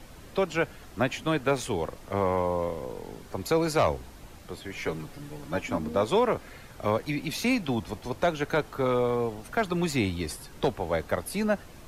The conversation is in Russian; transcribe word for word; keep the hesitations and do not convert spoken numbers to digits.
Тот же «Ночной дозор». Там целый зал посвящен «Ночному дозору». И, и все идут, вот, вот так же, как в каждом музее есть топовая картина,